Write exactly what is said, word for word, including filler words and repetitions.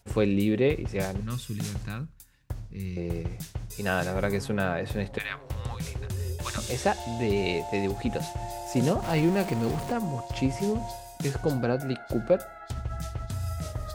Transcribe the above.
fue libre y se ganó su libertad. Eh, y nada, la verdad que es una, es una historia muy linda. Bueno, esa de, de dibujitos. Si no, hay una que me gusta muchísimo, que es con Bradley Cooper.